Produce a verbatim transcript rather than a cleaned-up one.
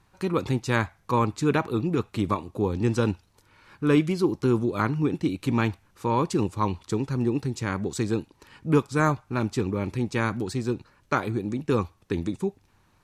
kết luận thanh tra còn chưa đáp ứng được kỳ vọng của nhân dân. Lấy ví dụ từ vụ án Nguyễn Thị Kim Anh, Phó trưởng phòng chống tham nhũng thanh tra Bộ Xây dựng, được giao làm trưởng đoàn thanh tra Bộ Xây dựng tại huyện Vĩnh Tường, tỉnh Vĩnh Phúc.